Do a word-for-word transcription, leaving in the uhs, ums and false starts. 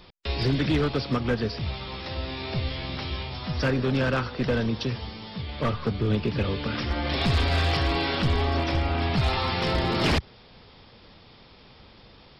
जिंदगी हो तो स्मगलर जैसी, सारी दुनिया राख की तरह नीचे और खुद धुएं की तरह ऊपर।